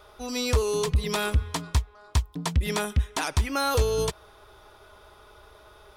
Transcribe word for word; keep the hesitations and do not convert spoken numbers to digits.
Umi oh Pima, Pima, ah Pima oh.